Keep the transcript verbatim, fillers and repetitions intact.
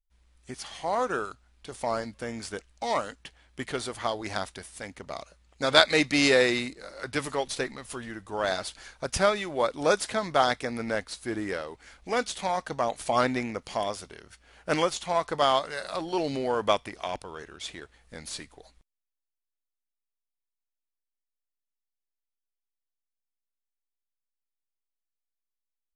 It's harder to find things that aren't because of how we have to think about it. Now that may be a, a difficult statement for you to grasp. I tell you what, let's come back in the next video. Let's talk about finding the positive, and let's talk about a little more about the operators here in S Q L.